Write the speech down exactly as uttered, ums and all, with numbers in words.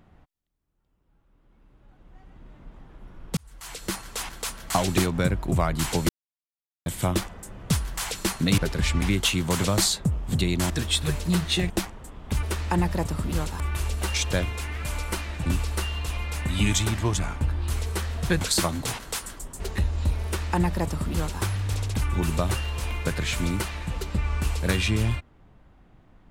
Audioberg uvádí pověst Petr Šmivětší odvaz v dějinách Čtvrtníček Anna Kratochvílová. Čte Jiří Dvořák, Petr Svango, Anna Kratochvílová. Hudba Petr Šmíd. Režie